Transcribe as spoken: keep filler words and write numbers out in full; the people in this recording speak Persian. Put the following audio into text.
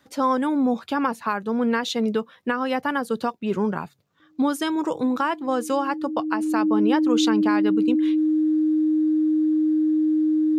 تانه و محکم از هر دومون نشنید و نهایتاً از اتاق بیرون رفت. موضعمون رو اونقدر واضح و حتی با عصبانیت روشن کرده بودیم